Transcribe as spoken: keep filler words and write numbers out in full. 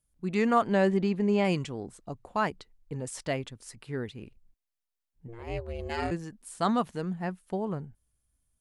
We do not know that even the angels are quite in a state of security. Nay, we know that some of them have fallen.